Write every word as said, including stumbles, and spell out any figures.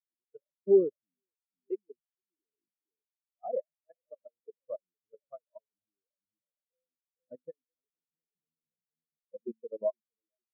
the authority, dignity. I I felt like it's funny because I'm quite often here. I think I did it a lot.